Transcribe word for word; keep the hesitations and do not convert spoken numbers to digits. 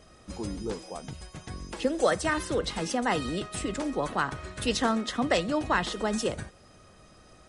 过于乐观。苹果加速产线外移、去中国化，据称成本优化是关键。